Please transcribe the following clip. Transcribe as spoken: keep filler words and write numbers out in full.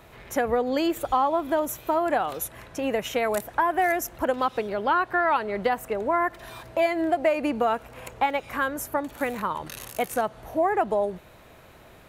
to release all of those photos, to either share with others, put them up in your locker, on your desk at work, in the baby book, and it comes from Print Home. It's a portable